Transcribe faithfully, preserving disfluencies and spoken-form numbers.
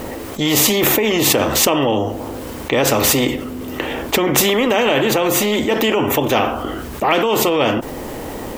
意思非常深奧嘅一首詩。從字面睇嚟，呢首詩一啲都唔複雜，大多數人